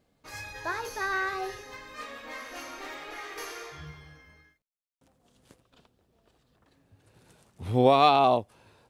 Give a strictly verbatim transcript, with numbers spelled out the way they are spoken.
Bye bye. Wow,